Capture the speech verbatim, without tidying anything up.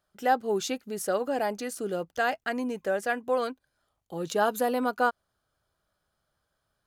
इतल्या भौशीक विसवघरांची सुलभताय आनी नितळसाण पळोवन अजाप जालें म्हाका.